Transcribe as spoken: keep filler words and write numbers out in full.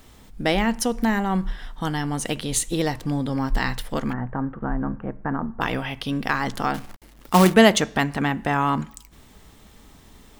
bejátszott nálam, hanem az egész életmódomat átformáltam tulajdonképpen a biohacking által. Ahogy belecsöppentem ebbe a